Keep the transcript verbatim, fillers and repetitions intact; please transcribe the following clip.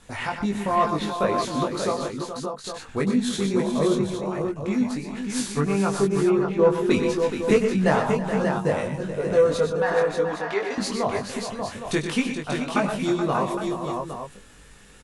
A happy father's face looks up, looks up when you see your only pride, beauty, springing up in you at your feet. Think now, think now, then, there is a man who would give his life to keep and keep you love.